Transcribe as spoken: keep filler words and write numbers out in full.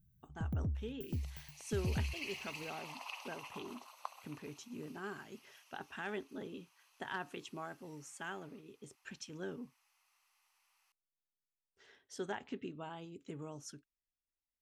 that well paid. So I think they probably are well paid compared to you and I, but apparently the average Marvel salary is pretty low. So that could be why they were also